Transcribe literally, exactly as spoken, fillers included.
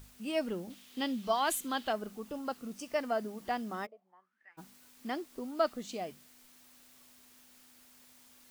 ದೇವ್ರು ನನ್ ಬಾಸ್ ಮತ್ ಅವ್ರ ಕುಟುಂಬಕ್ ರುಚಿಕರವಾದ ಊಟನ್ ಮಾಡಿದ ನಂತರ ನಂಗ್ ತುಂಬಾ ಖುಷಿ ಆಯ್ತು.